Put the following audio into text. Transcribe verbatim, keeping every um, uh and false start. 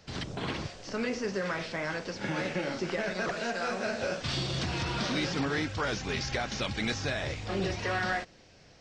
Somebody says they're my fan at this point to get me on the show. Lisa Marie Presley's got something to say. I'm just doing right.